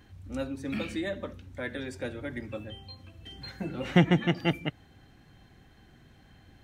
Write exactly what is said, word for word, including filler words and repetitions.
नज्म सिंपल सी है पर टाइटल इसका जो है डिम्पल है।